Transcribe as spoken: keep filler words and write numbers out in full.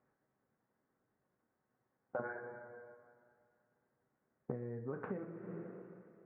Evet. Ee, bakayım.